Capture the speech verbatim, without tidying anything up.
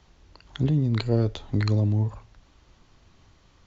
ленинград гламур